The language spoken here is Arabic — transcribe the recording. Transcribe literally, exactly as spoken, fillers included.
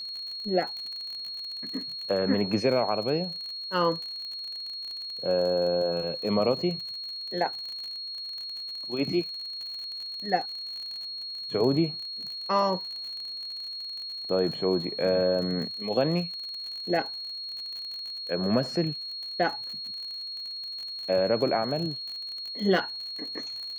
لا. آه، من الجزيرة العربية؟ اه. آه، إماراتي؟ لا. كويتي؟ لا. سعودي؟ اه. طيب سعودي. آم، مغني؟ لا. آه، ممثل؟ لا. آه، رجل أعمال؟ لا.